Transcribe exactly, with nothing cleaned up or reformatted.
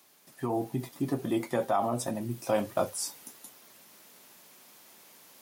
Die Büromitglieder belegte er damals einen mittleren Platz.